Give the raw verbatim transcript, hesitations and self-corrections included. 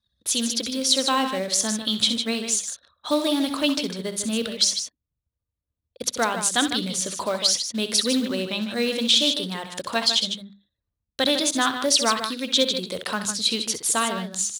seems to be a survivor of some ancient race, wholly unacquainted with its neighbors. Its broad stumpiness, of course, makes wind-waving or even shaking out of the question, but it is not this rocky rigidity that constitutes its silence.